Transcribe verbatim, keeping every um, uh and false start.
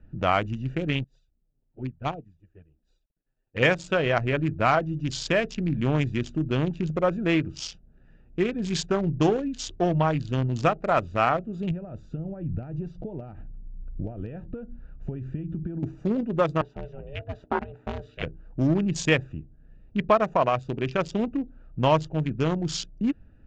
idades diferentes, ou idades diferentes. Essa é a realidade de sete milhões de estudantes brasileiros. Eles estão dois ou mais anos atrasados em relação à idade escolar. O alerta foi feito pelo Fundo das Nações Unidas para a Infância, o UNICEF. E para falar sobre este assunto, nós convidamos